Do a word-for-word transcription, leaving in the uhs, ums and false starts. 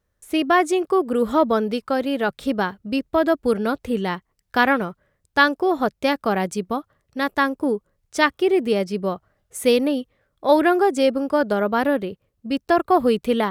ଶିବାଜୀଙ୍କୁ ଗୃହବନ୍ଦୀ କରି ରଖିବା ବିପଦପୂର୍ଣ୍ଣ ଥିଲା, କାରଣ ତାଙ୍କୁ ହତ୍ୟା କରାଯିବ ନା ତାଙ୍କୁ ଚାକିରି ଦିଆଯିବ, ସେ ନେଇ ଔରଙ୍ଗଜେବ୍‌ଙ୍କ ଦରବାରରେ ବିତର୍କ ହୋଇଥିଲା ।